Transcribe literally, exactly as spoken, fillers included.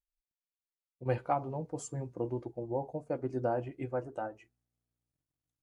O mercado não possui um produto com boa confiabilidade e validade.